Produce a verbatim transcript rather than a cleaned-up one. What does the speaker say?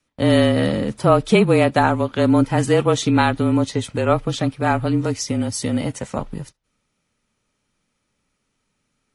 تا کی باید در واقع منتظر باشیم مردم ما چشم به راه باشن که به هر حال این واکسیناسیون اتفاق بیفته؟